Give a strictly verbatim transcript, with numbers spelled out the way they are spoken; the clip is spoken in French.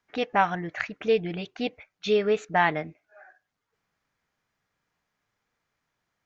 Il est marqué par le triplé de l'équipe Jewis Ballan.